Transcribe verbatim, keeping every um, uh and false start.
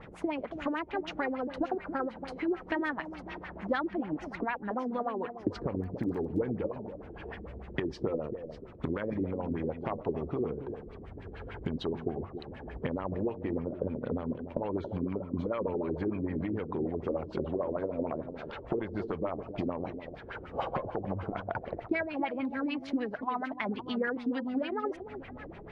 coming through the window is the landing on the top of the hood and so forth. And I'm looking, and, and I'm, all this metal is in the vehicle with us as well. And I'm like, what is this about? You know, like, oh my. Harry had injuries to his arm and ear. He was